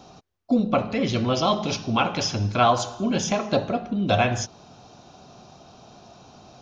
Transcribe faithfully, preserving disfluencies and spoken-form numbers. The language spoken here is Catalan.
Comparteix amb les altres comarques centrals una certa preponderància.